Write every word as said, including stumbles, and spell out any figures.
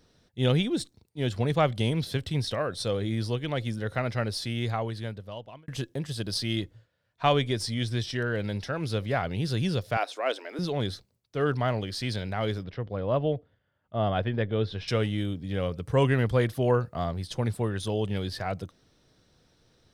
you know, he was, you know, twenty-five games, fifteen starts. So he's looking like he's, they're kind of trying to see how he's going to develop. I'm inter- interested to see how he gets used this year. And in terms of, yeah, I mean, he's a, he's a fast riser, man. This is only his third minor league season, and now he's at the triple A level. Um, I think that goes to show you, you know, the program he played for. Um, he's twenty-four years old. You know, he's had the